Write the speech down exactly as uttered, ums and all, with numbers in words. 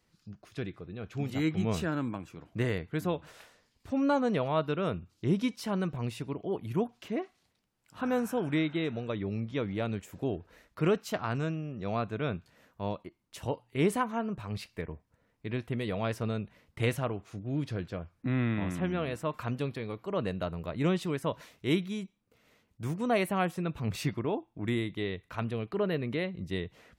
구절이 있거든요. 좋은 작품은. 예기치 않은 방식으로. 네. 그래서 음. 폼나는 영화들은 예기치 않은 방식으로 어 이렇게? 하면서 우리에게 뭔가 용기와 위안을 주고 그렇지 않은 영화들은 어, 저 예상하는 방식대로 이를테면 영화에서는 대사로 구구절절 음. 어, 설명해서 감정적인 걸 끌어낸다던가 이런 식으로 해서 애기 누구나 예상할 수 있는 방식으로 우리에게 감정을 끌어내는 게 이제